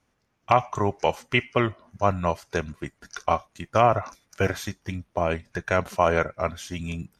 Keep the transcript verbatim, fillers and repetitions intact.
A group of people, one of them with a guitar, were sitting by the campfire and singing